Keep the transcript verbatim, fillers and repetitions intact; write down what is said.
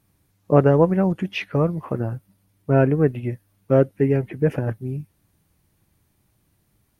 آدما میرن اونجا چیکار میکنن؟ معلومه دیگه، باید بگم که بفهمی